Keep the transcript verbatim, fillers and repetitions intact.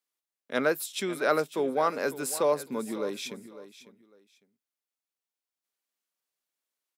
And let's choose L F O one as the source modulation.